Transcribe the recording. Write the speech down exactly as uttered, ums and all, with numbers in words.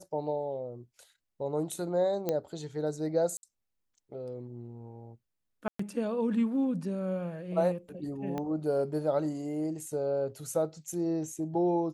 pendant, pendant une semaine et après j'ai fait Las Vegas. Euh, Tu été à Hollywood euh, ouais, et t'as été... Hollywood, euh, Beverly Hills, euh, tout ça, tous ces, ces beaux,